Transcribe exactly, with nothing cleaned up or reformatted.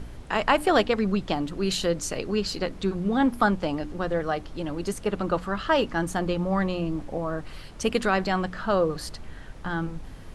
I, I feel like every weekend we should say, we should do one fun thing, whether like, you know, we just get up and go for a hike on Sunday morning or take a drive down the coast. Um,